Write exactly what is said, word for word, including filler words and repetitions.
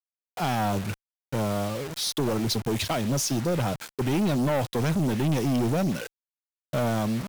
är uh, står liksom på Ukrainas sida i det här. Och det är inga NATO-vänner, det är inga E U-vänner. Um,